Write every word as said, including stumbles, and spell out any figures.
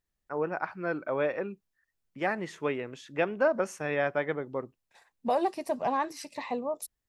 اولها احنا الاوائل، يعني شويه مش جامده بس هي هتعجبك برضو. بقول لك ايه، طب انا عندي فكره حلوه.